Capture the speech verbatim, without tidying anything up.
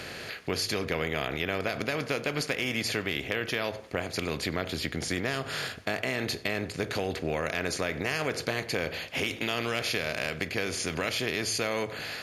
was still going on. You know, that that was the, that was the eighties for me. Hair gel, perhaps a little too much, as you can see now, uh, and and the Cold War. And it's like now it's back to hating on Russia uh, because Russia is so